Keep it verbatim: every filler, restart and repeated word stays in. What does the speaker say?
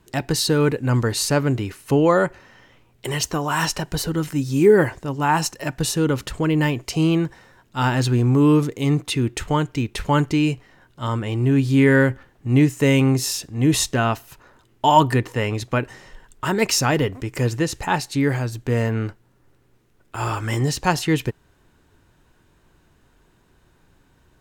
episode number seventy-four, and it's the last episode of the year, the last episode of twenty nineteen, uh, as we move into twenty twenty, um, a new year, new things, new stuff, all good things, but I'm excited because this past year has been, oh man, this past year has been